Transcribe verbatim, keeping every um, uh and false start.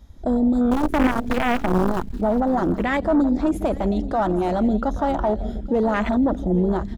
เออมึงนั่งสมาธิอะไรของมึงอะไว้วันหลังก็ได้ก็มึงให้เสร็จอันนี้ก่อนไงแล้วมึงก็ค่อยเอาเวลาทั้งหมดของมึงอะ